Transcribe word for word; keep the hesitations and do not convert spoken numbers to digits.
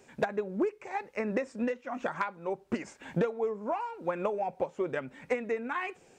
that the wicked in this nation shall have no peace. They will run when no one pursue them. In the night